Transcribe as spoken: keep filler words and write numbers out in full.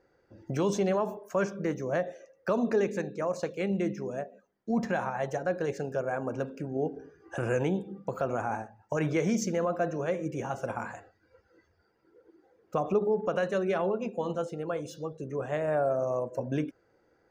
जो cinema first day जो है कम कलेक्शन किया और सेकेंड डे जो है उठ रहा है, ज़्यादा कलेक्शन कर रहा है, मतलब कि वो रनिंग पकड़ रहा है और यही सिनेमा का जो है इतिहास रहा है। तो आप लोग को पता चल गया होगा कि कौन सा सिनेमा इस वक्त जो है पब्लिक